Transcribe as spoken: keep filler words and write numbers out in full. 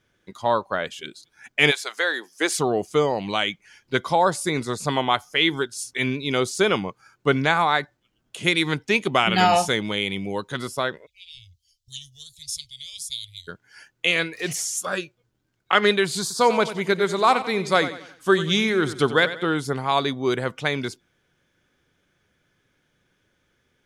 car crashes. And it's a very visceral film. Like, the car scenes are some of my favorites in, you know, cinema. But now I can't even think about it no. in the same way anymore, because it's like, mm, were you working something else out here? And it's like, I mean, there's just so, so much, because there's a lot of things, like, like for years, directors in Hollywood have claimed this